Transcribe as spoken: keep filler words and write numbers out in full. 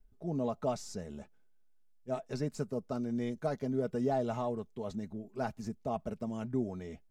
kunnolla kasseille. Ja, ja sitten se tota, niin, niin kaiken yötä jäillä hauduttuas niin lähti sitten taapertamaan duunia.